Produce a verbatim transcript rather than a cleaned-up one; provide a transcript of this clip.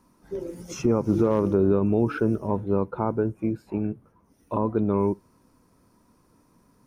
She observed the motion of the carbon-fixing organoids.